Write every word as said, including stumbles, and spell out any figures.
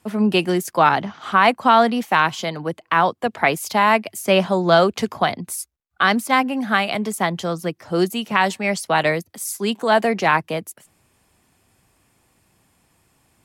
from Giggly Squad. High quality fashion without the price tag. Say hello to Quince. I'm snagging high-end essentials like cozy cashmere sweaters, sleek leather jackets,